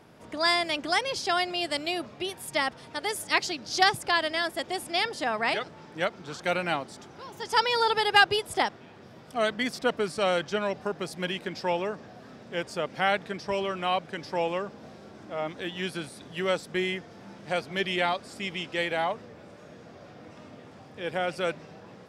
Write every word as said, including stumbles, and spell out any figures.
Glenn, and Glenn is showing me the new Beat Step. Now this actually just got announced at this NAMM show, right? Yep, yep, just got announced. Cool. So tell me a little bit about Beat Step. All right, Beat Step is a general purpose MIDI controller. It's a pad controller, knob controller. Um, it uses U S B, has MIDI out, C V gate out. It has a